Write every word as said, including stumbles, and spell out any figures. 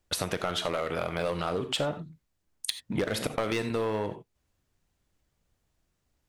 bastante cansado, la verdad. Me he dado una ducha y ahora estaba viendo